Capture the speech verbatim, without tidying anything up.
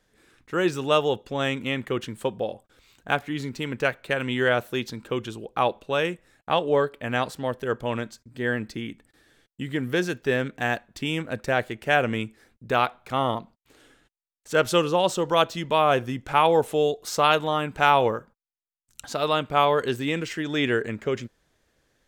To raise the level of playing and coaching football. After using Team Attack Academy, your athletes and coaches will outplay, outwork, and outsmart their opponents, guaranteed. You can visit them at team attack academy dot com. This episode is also brought to you by the powerful Sideline Power. Sideline Power is the industry leader in coaching.